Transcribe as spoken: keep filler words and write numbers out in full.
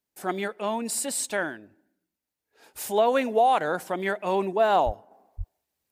from your own cistern, flowing water from your own well.